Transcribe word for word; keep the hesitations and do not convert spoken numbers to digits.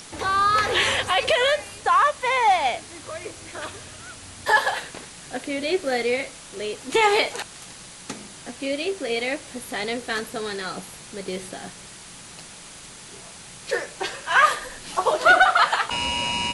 Oh, I couldn't stop it! Recording stuff. A few days later, late, damn it! A few days later, Poseidon found someone else, Medusa.